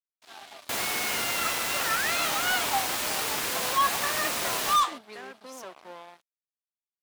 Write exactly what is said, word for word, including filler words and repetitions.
That would be so cool.